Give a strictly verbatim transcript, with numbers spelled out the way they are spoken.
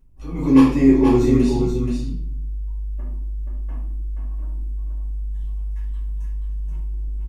Je peux me connecter au réseau ici. ici.